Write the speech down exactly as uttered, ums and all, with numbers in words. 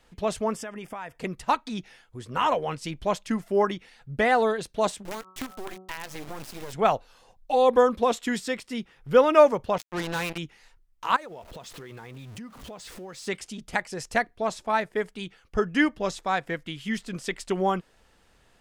plus one seventy-five. Kentucky, who's not a one seed, plus two forty. Baylor is plus two forty as a one seed as well. Auburn plus two sixty. Villanova plus three ninety. Iowa plus three ninety, Duke plus four sixty, Texas Tech plus five fifty, Purdue plus five fifty, Houston six to one.